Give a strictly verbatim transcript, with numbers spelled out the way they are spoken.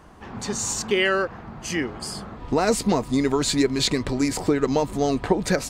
to scare Jews. Last month, University of Michigan police cleared a month-long protest